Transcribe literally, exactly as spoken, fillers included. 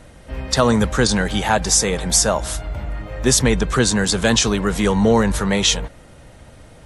telling the prisoner he had to say it himself. This made the prisoners eventually reveal more information.